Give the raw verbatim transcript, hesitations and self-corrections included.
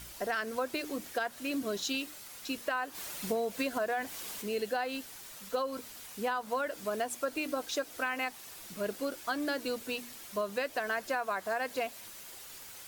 रानवटी उदकांतली म्हशी, चिताल, भोंवपी हरण, नीलगाई, गौर ह्या व्हड वनस्पती भक्षक प्राण्यांक भरपूर अन्न दिवपी भव्य तणाच्या वाठाराचें